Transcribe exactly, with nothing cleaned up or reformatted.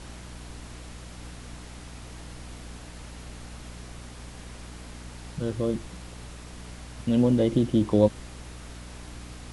Rồi thôi, mấy môn đấy thì thì cố